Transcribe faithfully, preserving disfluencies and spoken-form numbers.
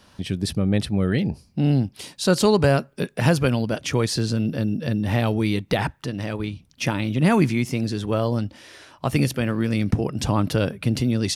of this momentum we're in. Mm. So it's all about, it has been all about choices and, and, and how we adapt and how we change and how we view things as well. And I think it's been a really important time to continually